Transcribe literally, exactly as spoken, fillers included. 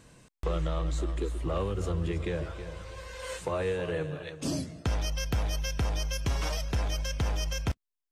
नाम सूखे फ्लावर समझे क्या, फायर है मैं।